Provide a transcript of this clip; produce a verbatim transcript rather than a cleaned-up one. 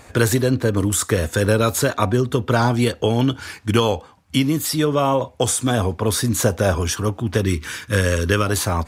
prezidentem Ruské federace a byl to právě on, kdo inicioval osmého prosince téhož roku, tedy devadesát